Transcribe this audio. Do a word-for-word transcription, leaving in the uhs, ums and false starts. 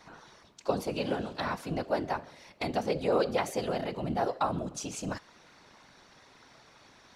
conseguirlo a fin de cuentas. Entonces yo ya se lo he recomendado a muchísimas